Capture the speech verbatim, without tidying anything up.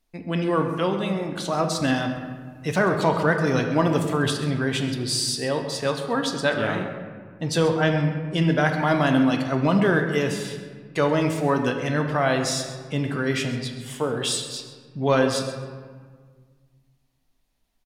When you were building CloudSnap, if I recall correctly, like one of the first integrations was Sales, Salesforce, is that yeah. right? And so I'm, in the back of my mind, I'm like, I wonder if going for the enterprise integrations first was